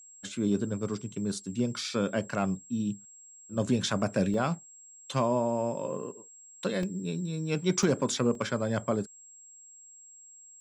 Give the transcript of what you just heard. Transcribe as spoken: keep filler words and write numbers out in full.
właściwie jedynym wyróżnikiem jest większy ekran i no, większa bateria, to, to ja nie, nie, nie, nie czuję potrzeby posiadania paletki